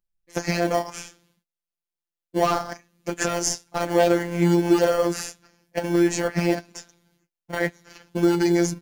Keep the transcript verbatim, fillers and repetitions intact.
your hand off. Why? Because I'd rather you live and lose your hand. Right? Living is